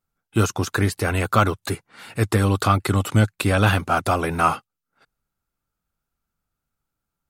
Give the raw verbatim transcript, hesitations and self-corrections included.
Joskus Kristiania kadutti, ettei ollut hankkinut mökkiä lähempää Tallinnaa.